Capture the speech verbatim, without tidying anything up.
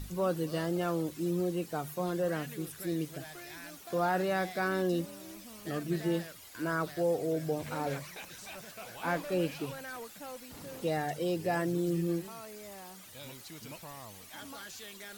ụbọchị dị anyanwụ ihu dịka four hundred fifty mita, tụgharịa aka nri, nọgide na-akwọ ụgbọ ala aka ekpe ka ị gaa n'ihu.